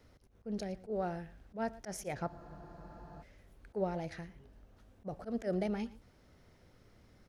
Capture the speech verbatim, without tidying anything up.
คุณจอยกลัวว่าจะเสียครับกลัวอะไรคะบอกเพิ่มเติมได้ไหม